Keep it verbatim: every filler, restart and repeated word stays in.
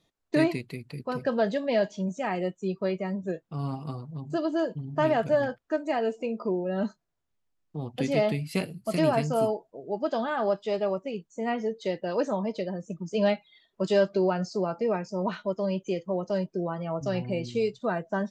对，对对对对对，我根本就没有停下来的机会，这样子啊啊啊，是不是嗯，代表明白明白，这更加的辛苦呢？哦，而且对对对，像像我对我你这样子，来说，我不懂啊。我觉得我自己现在是觉得，为什么我会觉得很辛苦，是因为我觉得读完书啊，对我来说，哇，我终于解脱，我终于读完了，我终于可以去哦。出来赚